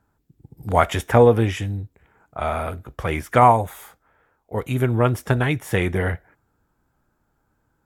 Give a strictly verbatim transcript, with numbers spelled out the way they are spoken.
watches television, uh, plays golf, or even runs to Night Seder